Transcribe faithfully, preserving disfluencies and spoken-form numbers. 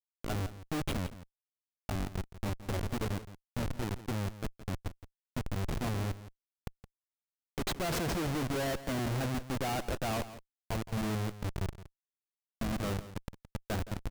Expresses his regret and having forgot about